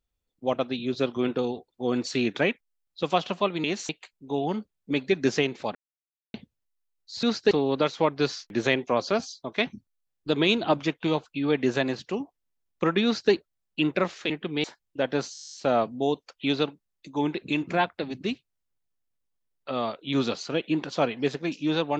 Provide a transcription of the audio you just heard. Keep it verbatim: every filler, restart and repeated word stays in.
what are the user going to go and see it, right? So first of all, we need to go and make the design for it. So that's what this design process, okay? The main objective of U I design is to produce the interface to make that is uh, both user going to interact with the uh, users, right? Inter sorry, basically user want